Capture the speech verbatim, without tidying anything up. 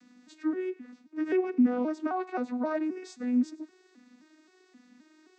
street. If they would know as Malachi's writing these things,